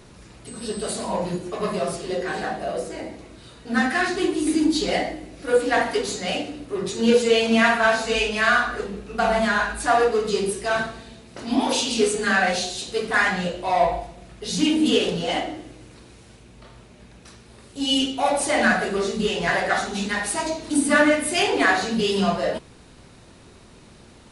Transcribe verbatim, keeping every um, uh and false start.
Tylko że to są obowiązki lekarza P O Z. Na każdej wizycie profilaktycznej, prócz mierzenia, ważenia, badania całego dziecka, musi się znaleźć pytanie o żywienie i ocena tego żywienia. Lekarz musi napisać i zalecenia żywieniowe.